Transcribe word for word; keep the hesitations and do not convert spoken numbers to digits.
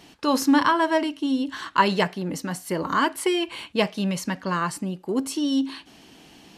To jsme ale veliký a jakými jsme siláci, jakými jsme klásný kucí.